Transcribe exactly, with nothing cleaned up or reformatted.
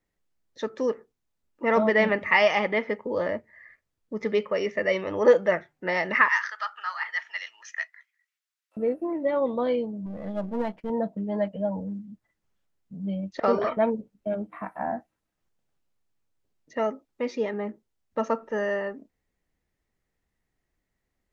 شطور. يا رب اه. دايما تحققي اهدافك و... وتبقي كويسة دايما، ونقدر ن- نحقق خططنا واهدافنا للمستقبل. بإذن الله والله. ربنا يكرمنا كلنا كده، ان شاء وتكون الله. أحلامنا كده متحققة. ان شاء الله. ماشي يا امان. اتبسطت